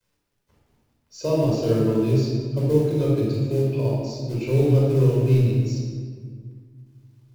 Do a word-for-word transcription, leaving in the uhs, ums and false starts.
Sama ceremonies are broken up into four parts which all have their own meanings.